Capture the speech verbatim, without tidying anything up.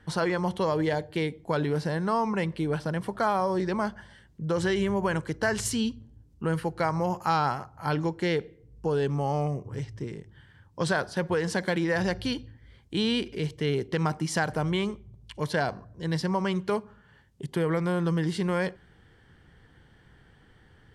No sabíamos todavía qué, cuál iba a ser el nombre, en qué iba a estar enfocado y demás. Entonces dijimos, bueno, ¿qué tal si lo enfocamos a algo que podemos, este, o sea, se pueden sacar ideas de aquí y este, tematizar también? O sea, en ese momento, estoy hablando del dos mil diecinueve,